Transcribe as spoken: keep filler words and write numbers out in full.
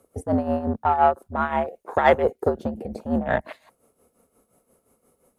is the name of my private coaching container.